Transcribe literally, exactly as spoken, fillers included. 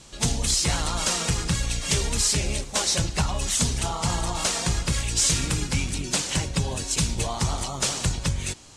不想有些话想告诉他，心里太多牵挂。